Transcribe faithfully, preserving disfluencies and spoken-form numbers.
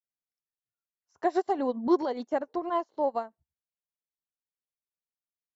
скажи салют быдло литературное слово